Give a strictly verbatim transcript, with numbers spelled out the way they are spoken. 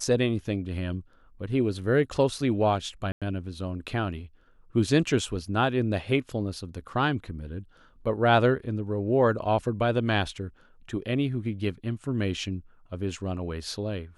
said anything to him, but he was very closely watched by men of his own county, whose interest was not in the hatefulness of the crime committed, but rather in the reward offered by the master to any who could give information of his runaway slave.